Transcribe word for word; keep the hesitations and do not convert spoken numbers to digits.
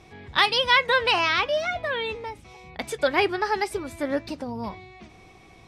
ありがとね、ありがとうみんな。ちょっとライブの話もするけど、